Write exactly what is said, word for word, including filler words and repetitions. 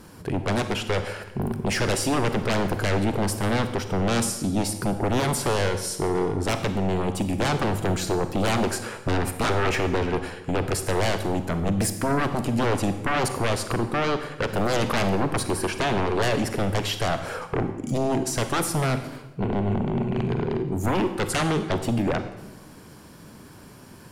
И понятно, что еще Россия в этом плане такая удивительная страна, то что у нас есть конкуренция с западными ай ти-гигантами, в том числе вот Яндекс, в первую очередь даже ее представляют, вы там и беспилотники делаете, и поиск у вас крутой, это не рекламный выпуск, если что, но я искренне так считаю. И, соответственно, вы тот самый ай ти-гигант.